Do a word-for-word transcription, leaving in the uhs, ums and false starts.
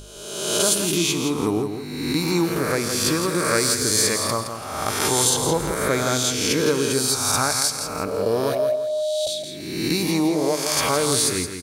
Just as you should know, B D O provides tailored advice to the sector across corporate finance, due diligence, tax and all. B D O work tirelessly